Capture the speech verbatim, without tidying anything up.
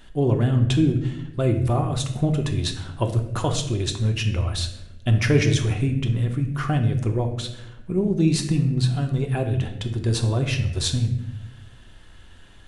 All around, too, lay vast quantities of the costliest merchandise, and treasures were heaped in every cranny of the rocks, but all these things only added to the desolation of the scene.